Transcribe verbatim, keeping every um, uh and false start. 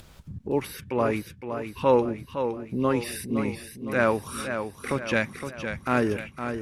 Wrth blaid, blaid, how, how, noeth, noeth, dewch, dewch, project, project, aur, aur.